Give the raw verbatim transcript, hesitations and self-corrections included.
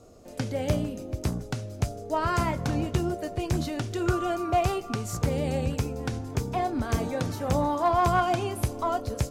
Day, why do you do the things you do to make me stay? Am I your choice or just